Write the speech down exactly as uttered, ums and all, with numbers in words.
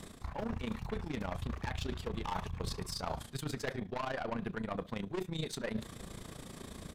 own ink quickly enough can actually kill the octopus itself. This was exactly why I wanted to bring it on the plane with me, so that in